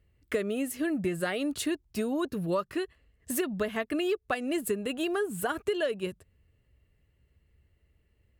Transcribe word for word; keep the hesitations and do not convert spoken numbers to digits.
قمیض ہنٛد ڈیزاین چھ تیوٗت ووکھٕ ز بہٕ ہیٚکہٕ نہٕ یہ پننہ زندگی منٛز زانٛہہ تہ لٲگتھ۔